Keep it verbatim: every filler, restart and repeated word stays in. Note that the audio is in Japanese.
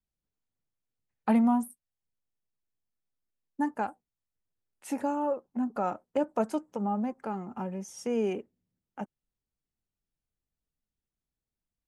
あります。なんか違う、なんかやっぱちょっと豆感あるし、あ